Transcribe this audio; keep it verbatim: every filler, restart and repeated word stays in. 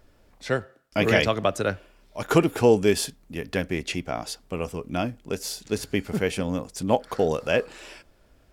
Sure. What okay. are we going to talk about today? I could have called this, yeah, don't be a cheap ass, but I thought, no, let's let's be professional. Let's not call it that.